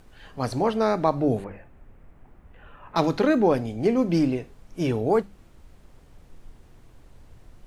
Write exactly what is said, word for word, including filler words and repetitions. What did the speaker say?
возможно, бобовые. А вот рыбу они не любили и очень